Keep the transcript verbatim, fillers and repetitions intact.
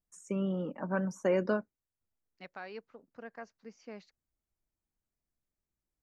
Sim, ah, não sei, adoro. Epá, eu por, por acaso policiais